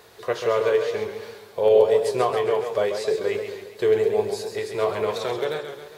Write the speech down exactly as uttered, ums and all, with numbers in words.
pressurisation, or it's not enough basically. Doing it once is not enough. So I'm going to